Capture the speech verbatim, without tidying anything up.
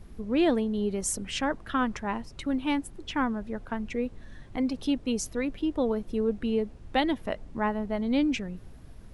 really need is some sharp contrast to enhance the charm of your country, and to keep these three people with you would be a benefit rather than an injury.